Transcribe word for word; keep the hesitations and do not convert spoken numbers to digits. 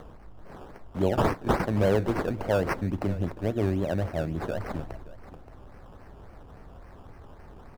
Jost ist von Meredith enttäuscht und beginnt mit Gregory eine heimliche Affäre.